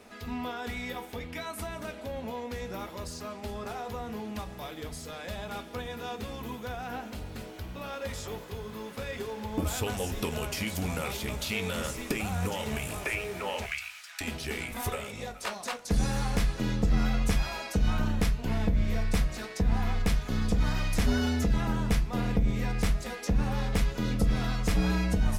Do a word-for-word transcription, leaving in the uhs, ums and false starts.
Maria foi casada com um homem da roça, morava numa palhoça, era a prenda do lugar. O som automotivo na Argentina tem nome, tem nome, D J Fran.